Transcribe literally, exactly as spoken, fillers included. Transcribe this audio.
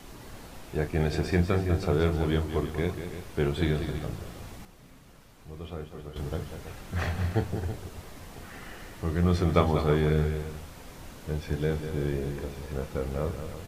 Y a quienes se sientan sin saber muy bien por qué, pero siguen sentando. ¿Vosotros sabéis por qué os sentáis? ¿Por qué nos sentamos ahí en, en silencio y casi sin hacer nada?